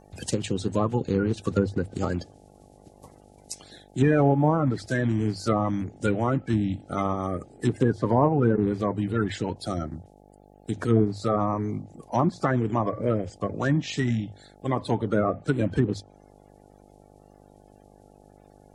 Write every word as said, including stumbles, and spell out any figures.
potential survival areas for those left behind? Yeah, well, my understanding is um, there won't be, uh, if they're survival areas, they'll be very short term. Because um, I'm staying with Mother Earth, but when she, when I talk about, you know, people